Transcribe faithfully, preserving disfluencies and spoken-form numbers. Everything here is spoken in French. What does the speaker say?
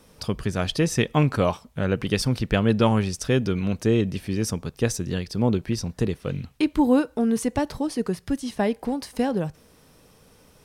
entreprise à acheter, c'est Anchor, l'application qui permet d'enregistrer, de monter et de diffuser son podcast directement depuis son téléphone. Et pour eux, on ne sait pas trop ce que Spotify compte faire de leur